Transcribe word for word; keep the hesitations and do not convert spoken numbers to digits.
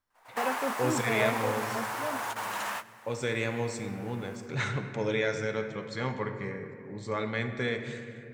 Pero tu O punto es la seríamos, educación. o seríamos inmunes, claro, podría ser otra opción, porque usualmente